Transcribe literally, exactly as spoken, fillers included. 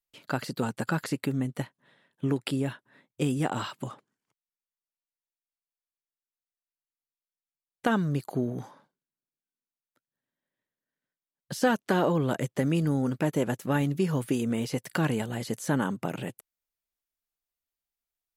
kaksituhattakaksikymmentä, lukija Eija Ahvo. Tammikuu. Saattaa olla, että minuun pätevät vain vihoviimeiset karjalaiset sananparret.